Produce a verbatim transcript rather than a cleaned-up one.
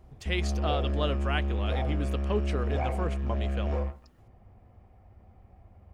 taste uh, the blood of Dracula, and he was the poacher in the first Mummy film.